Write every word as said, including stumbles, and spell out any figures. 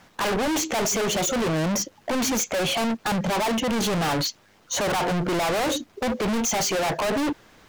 Alguns dels seus assoliments consisteixen en treballs originals sobre compiladors, optimització de codi